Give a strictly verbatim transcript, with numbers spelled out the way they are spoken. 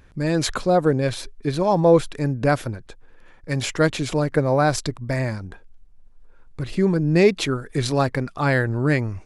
Man's cleverness is almost indefinite and stretches like an elastic band. But human nature is like an iron ring.